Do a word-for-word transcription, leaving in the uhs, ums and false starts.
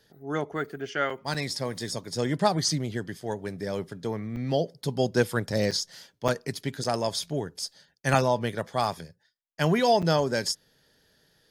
real quick to the show. My name's Tony Tixel. You'll probably see me here before at Win-Daily for doing multiple different tasks, but it's because I love sports and I love making a profit. And we all know that